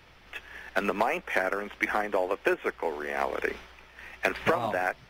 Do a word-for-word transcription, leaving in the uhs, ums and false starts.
and the mind patterns behind all the physical reality. And from wow. that,